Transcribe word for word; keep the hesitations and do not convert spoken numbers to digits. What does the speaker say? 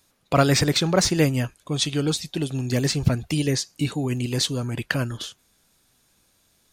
Para la selección brasileña, consiguió los títulos mundiales infantiles y juveniles sudamericanos.